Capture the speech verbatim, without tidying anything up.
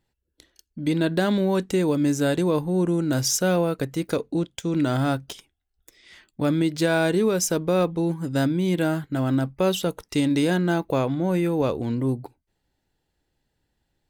Binadamu wote wamezaliwa huru na sawa katika utu na haki. Wamejaliwa sababu, dhamira na wanapaswa kutendeana kwa moyo wa undugu.